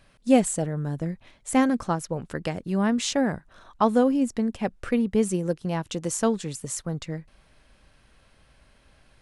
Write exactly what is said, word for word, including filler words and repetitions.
"Yes," said her mother. "Santa Claus won't forget you, I'm sure, although he's been kept pretty busy looking after the soldiers this winter."